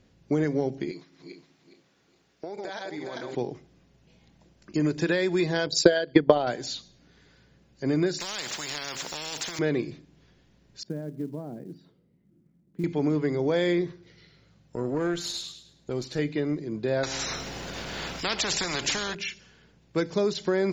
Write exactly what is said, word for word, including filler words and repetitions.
when it won't be. Won't that be wonderful? You know, today we have sad goodbyes. And in this life we have all too many sad goodbyes. People moving away, or worse, those taken in death. Not just in the church, but close friends